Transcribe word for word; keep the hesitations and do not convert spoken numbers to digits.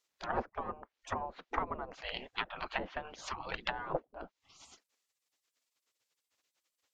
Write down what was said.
Task controls permanency at the location shortly thereafter.